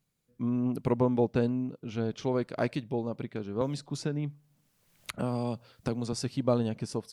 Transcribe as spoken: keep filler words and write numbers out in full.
mm, problém bol ten, že človek, aj keď bol napríklad že veľmi skúsený, Uh, tak mu zase chýbali nejaké soft